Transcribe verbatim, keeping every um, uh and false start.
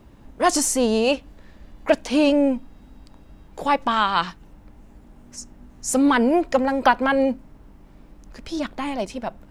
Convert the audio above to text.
ราชสีห์กระทิงควายป่าสมันกำลังกลัดมันคือพี่อยากได้อะไรที่แบบ